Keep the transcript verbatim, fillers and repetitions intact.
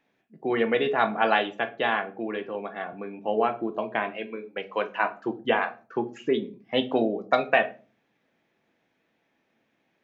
กูยังไม่ได้ทำอะไรสักอย่างกูเลยโทรมาหามึงเพราะว่ากูต้องการให้มึงเป็นคนทำทุกอย่างทุกสิ่งให้กูตั้งแต่